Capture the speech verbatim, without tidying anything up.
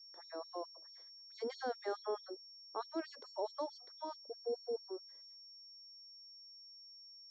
같아요. 왜냐하면 아무래도 언어가 통하고